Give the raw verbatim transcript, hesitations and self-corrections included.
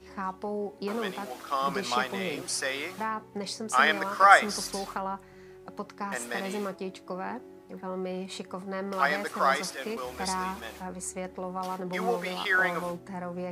chápou jenom tak, když je po něj. Rád, než jsem se měla, tak jsem poslouchala podcast Terezy Matějčkové, velmi šikovné mladé filozofky, která vysvětlovala nebo mluvila o Voltairově